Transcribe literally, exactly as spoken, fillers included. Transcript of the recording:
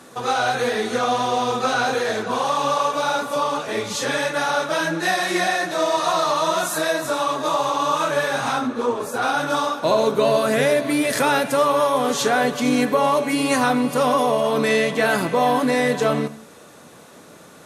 باور یاور با وفا ای شنونده دعا سزاوار حمد و ثنا آگاه بی خطا شکیبا بی همتا نگهبان جان